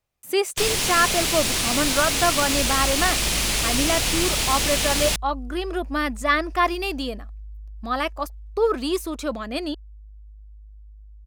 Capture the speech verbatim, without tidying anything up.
Sistine चापेलको भ्रमण रद्द गर्ने बारेमा हामीलाई टुर अपरेटरले अग्रिम रूपमा जानकारी नै दिएन। मलाई कस्तो रिस उठ्यो भने नि।